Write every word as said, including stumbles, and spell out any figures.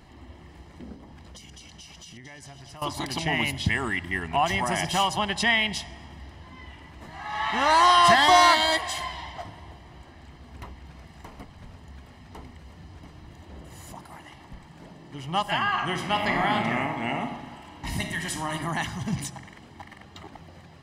You guys have to tell us when to change. Someone was buried here in the audience trash. Has to tell us when to change. Oh, change! Fuck are they? There's nothing. Ah. There's nothing around here. No, no. I think they're just running around.